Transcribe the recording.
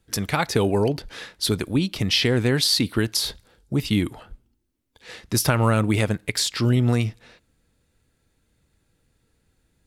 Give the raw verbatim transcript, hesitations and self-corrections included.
in Cocktail World so that we can share their secrets with you. This time around, we have an extremely